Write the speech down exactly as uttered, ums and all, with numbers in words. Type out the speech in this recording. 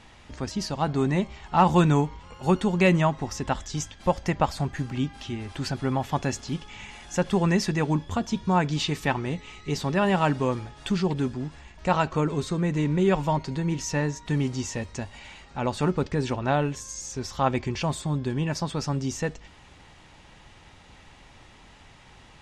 cette fois-ci sera donné à Renaud. Retour gagnant pour cet artiste porté par son public qui est tout simplement fantastique. Sa tournée se déroule pratiquement à guichet fermé et son dernier album, Toujours debout, caracole au sommet des meilleures ventes deux mille seize deux mille dix-sept. Alors sur le podcast journal, ce sera avec une chanson de mille neuf cent soixante-dix-sept